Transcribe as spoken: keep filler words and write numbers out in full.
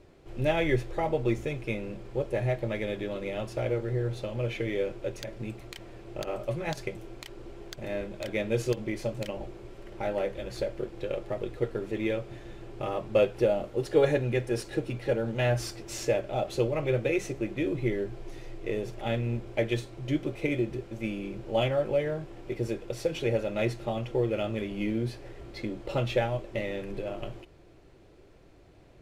Now you're probably thinking, what the heck am I going to do on the outside over here? So I'm going to show you a, a technique uh, of masking. And again, this will be something I'll highlight in a separate, uh, probably quicker video. Uh, but uh, let's go ahead and get this cookie cutter mask set up. So what I'm going to basically do here is I'm I just duplicated the line art layer because it essentially has a nice contour that I'm going to use to punch out and uh,